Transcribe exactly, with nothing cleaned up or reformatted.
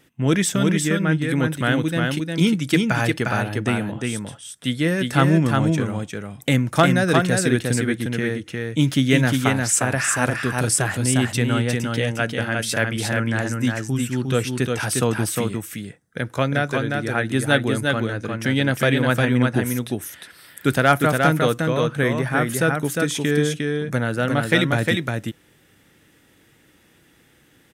موریسون میگه من دیگه مطمئن بودم که این دیگه برگ برنده ماست. دیگه تموم ماجرا. امکان نداره کسی بتونه بگه که این که یه نفر سر هر دو تا صحنه جنایتی که اینقدر به هم شبیه و نزدیک حضور داشته تصادفیه. امکان نداره دیگه، هرگز نگو امکان نداره، چون یه نفری اومد همینو گفت. دو طرف رفتن دادگاه، ریلی حرف زد، گفتش که به نظر من خیلی بدی